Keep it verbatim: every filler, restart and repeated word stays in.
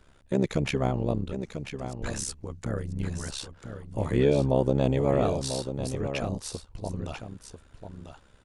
In the country round London, in the country round pests were very numerous, for here more than anywhere else was there a chance of plunder.